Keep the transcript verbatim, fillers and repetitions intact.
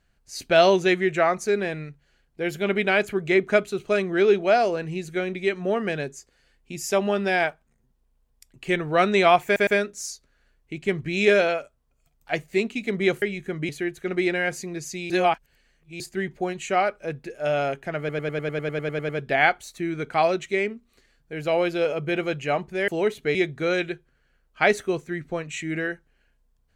spell Xavier Johnson, and there's going to be nights where Gabe Cupps is playing really well and he's going to get more minutes. He's someone that can run the offense. He can be a, I think he can be a, you can be, so it's going to be interesting to see his three-point shot uh, kind of adapts to the college game. There's always a, a bit of a jump there. Floor space, a good high school three-point shooter.